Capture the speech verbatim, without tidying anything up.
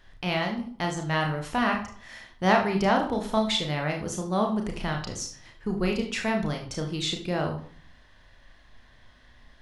And, as a matter of fact, that redoubtable functionary was alone with the Countess, who waited trembling till he should go.